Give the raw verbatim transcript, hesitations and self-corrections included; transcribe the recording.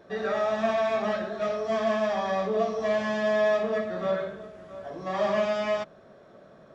ইলাহা ইল্লাল্লাহু আল্লাহু আকবার। আল্লাহ